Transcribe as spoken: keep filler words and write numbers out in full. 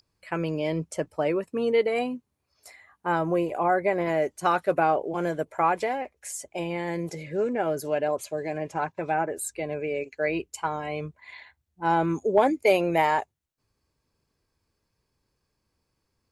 coming in to play with me today. Um, we are going to talk about one of the projects, and who knows what else we're going to talk about. It's going to be a great time. Um, one thing that